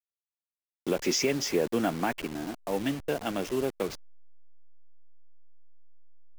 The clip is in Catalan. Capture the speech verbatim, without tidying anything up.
L'eficiència d'una màquina augmenta a mesura que els